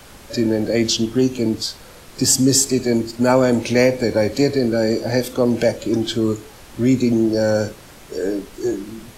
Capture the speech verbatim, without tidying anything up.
in an ancient Greek and dismissed it, and now I'm glad that I did, and I, I have gone back into reading uh, uh,